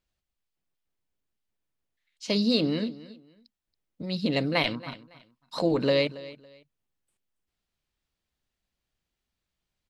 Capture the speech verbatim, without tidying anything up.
ใช้หินมีหินแหลมๆอะขูดเลย